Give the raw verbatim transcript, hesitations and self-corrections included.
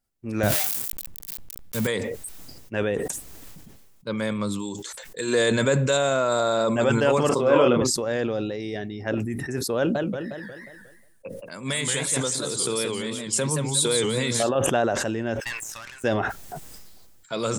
لا. نبات. نبات. تمام مظبوط. النبات ده من النبات ده اللي هو يعتبر سؤال الخضروات ولا مش ولا؟ سؤال ولا ايه يعني؟ هل دي تحسب سؤال؟ ماشي احسب سؤال، ماشي بس المفروض سؤال، ماشي. خلاص لا لا، خلينا زي ما احنا. خلاص